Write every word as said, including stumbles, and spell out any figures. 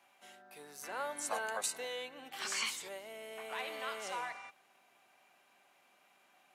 It's not personal. Okay. I'm not sorry.